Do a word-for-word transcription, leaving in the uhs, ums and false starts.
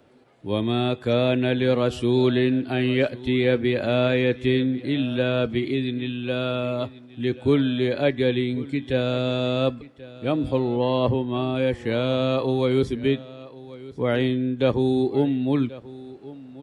وما كان لرسول أن يأتي بآية إلا بإذن الله لكل أجل كتاب يمحو الله ما يشاء ويثبت وعنده أم الكتاب